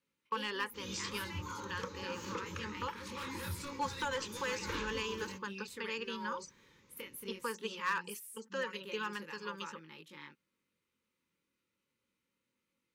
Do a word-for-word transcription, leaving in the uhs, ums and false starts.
poner la atención durante un tiempo. Justo después yo leí Los Cuentos Peregrinos y pues dije, ah, esto definitivamente es lo mismo.